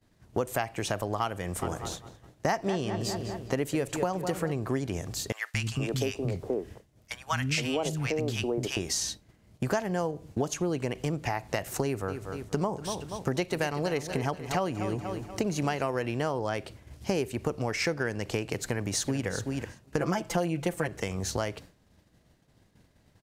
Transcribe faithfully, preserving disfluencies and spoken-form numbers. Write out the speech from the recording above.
what factors have a lot of influence. That means that if you have twelve different ingredients and you're baking a cake and you want to change the way the cake tastes, you've got to know what's really going to impact that flavor the most. Predictive analytics can help tell you things you might already know, like, hey, if you put more sugar in the cake, it's going to be sweeter. But it might tell you different things, like,